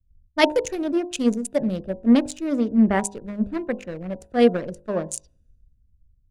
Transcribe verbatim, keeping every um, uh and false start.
Like the trinity of cheeses that make it, the mixture is eaten best at room temperature when its flavor is fullest.